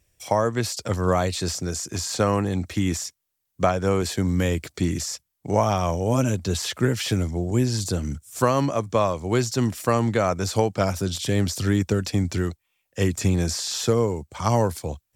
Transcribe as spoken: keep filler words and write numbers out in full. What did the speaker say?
harvest of righteousness is sown in peace by those who make peace. Wow, what a description of wisdom from above, wisdom from God. This whole passage, James three, thirteen through eighteen, is so powerful.